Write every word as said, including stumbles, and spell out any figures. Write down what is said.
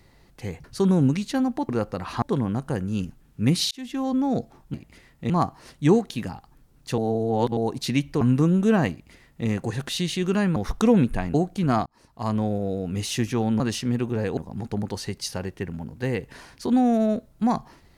でその麦茶のボトルだったらハンドの中にメッシュ状の、まあ、容器がちょうどいちリットル半分ぐらい、えー、ごひゃくシーシー ぐらいの袋みたいな大きな、あのー、メッシュ状まで締めるぐらいがもともと設置されているもので、そのまあ